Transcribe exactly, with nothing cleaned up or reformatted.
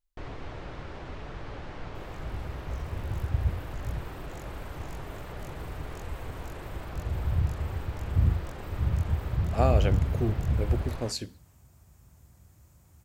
Ah, j'aime beaucoup. J'aime beaucoup le principe.